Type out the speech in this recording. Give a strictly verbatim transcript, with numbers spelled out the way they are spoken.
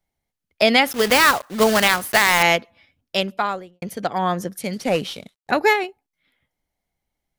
And that's without going outside and falling into the arms of temptation. Okay?